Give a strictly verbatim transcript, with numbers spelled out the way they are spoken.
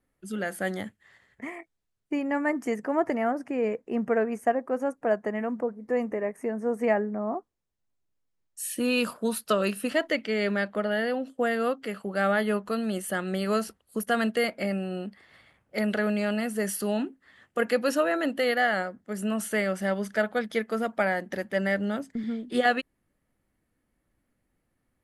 su lasaña. Sí, no manches, cómo teníamos que improvisar cosas para tener un poquito de interacción social, ¿no? Sí, justo. Y fíjate que me acordé de un juego que jugaba yo con mis amigos justamente en, en reuniones de Zoom, porque pues obviamente era, pues no sé, o sea, buscar cualquier cosa para entretenernos. Ujú. Y había